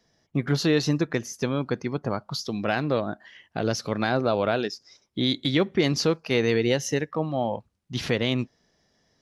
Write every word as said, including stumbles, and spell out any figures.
Incluso yo siento que el sistema educativo te va acostumbrando a, a las jornadas laborales. Y, y yo pienso que debería ser como diferente.